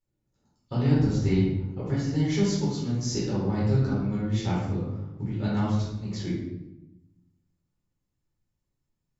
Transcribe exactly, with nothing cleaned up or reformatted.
Early on Thursday, a presidential spokesman said a wider government reshuffle would be announced next week.